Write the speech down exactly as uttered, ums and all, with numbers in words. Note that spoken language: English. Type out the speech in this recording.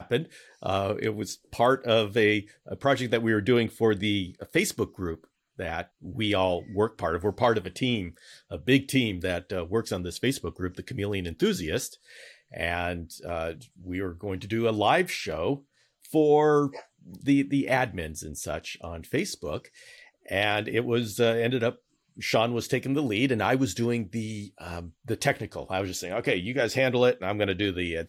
happened. Uh, it was part of a, a project that we were doing for the Facebook group that we all work part of. We're part of a team, a big team that uh, works on this Facebook group, the Chameleon Enthusiast. And uh, we were going to do a live show for the the admins and such on Facebook. And it was uh, ended up, Sean was taking the lead and I was doing the um, the technical. I was just saying, okay, you guys handle it. And I'm going to do the uh,